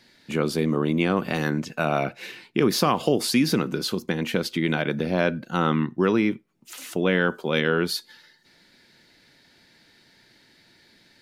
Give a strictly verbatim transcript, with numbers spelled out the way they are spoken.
Jose Mourinho. And, uh, yeah, we saw a whole season of this with Manchester United. They had um, really flair players.